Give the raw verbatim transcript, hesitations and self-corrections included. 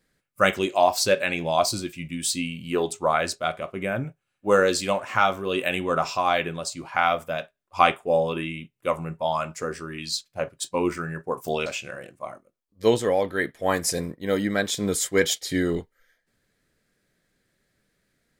frankly, offset any losses if you do see yields rise back up again. Whereas you don't have really anywhere to hide unless you have that high quality government bond treasuries type exposure in your portfolio recessionary environment. Those are all great points. And, you know, you mentioned the switch to